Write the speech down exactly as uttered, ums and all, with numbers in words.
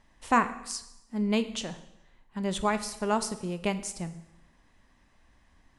facts and nature, and his wife's philosophy against him.